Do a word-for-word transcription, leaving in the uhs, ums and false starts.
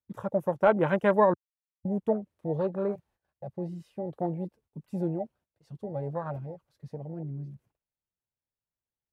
ultra confortable. Il n'y a rien qu'à voir le bouton pour régler la position de conduite aux petits oignons. Et surtout, on va aller voir à l'arrière parce que c'est vraiment une limousine.